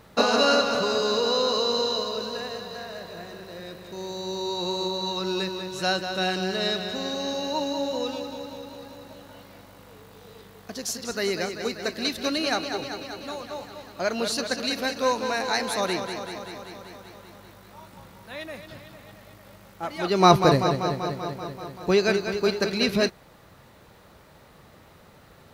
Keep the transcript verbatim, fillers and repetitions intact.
फूल दहन फूल सकन फूल। अच्छा सच बताइएगा, कोई तकलीफ तो नहीं है आपको? अगर मुझसे तकलीफ है तो मैं आई एम सॉरी, आप मुझे माफ करें। कोई अगर कोई तकलीफ है